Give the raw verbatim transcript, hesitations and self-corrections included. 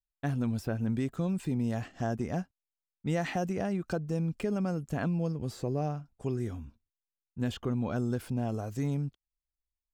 أهلا وسهلا بكم في مياه هادئة. مياه هادئة يقدم كلمة للتأمل والصلاة كل يوم. نشكر مؤلفنا العظيم